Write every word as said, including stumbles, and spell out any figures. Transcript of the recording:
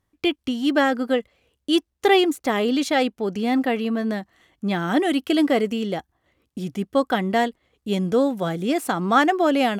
എട്ട് ടീ ബാഗുകൾ ഇത്രയും സ്റ്റൈലിഷ് ആയി പൊതിയാൻ കഴിയുമെന്ന് ഞാൻ ഒരിക്കലും കരുതിയില്ല. ഇതിപ്പോ കണ്ടാൽ എന്തോ വലിയ സമ്മാനം പോലെയാണ്!